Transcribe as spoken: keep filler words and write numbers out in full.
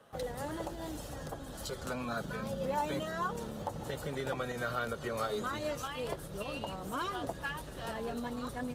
Check lang natin. Think, think hindi naman hinahanap yung I D. Mayas, no, naman. Kayamanin kami.